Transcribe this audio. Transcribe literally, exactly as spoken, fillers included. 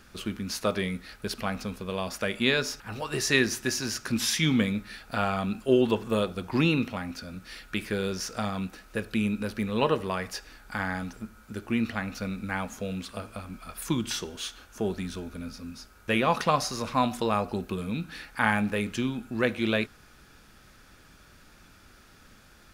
So we've been studying this plankton for the last eight years, and what this is, this is consuming um, all of the, the green plankton, because um, there's been there's been a lot of light, and the green plankton now forms a, um, a food source for these organisms. They are classed as a harmful algal bloom, and they do regulate